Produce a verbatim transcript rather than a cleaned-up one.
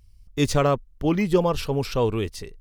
এছাড়া পলি জমার সমস্যাও রয়েছে।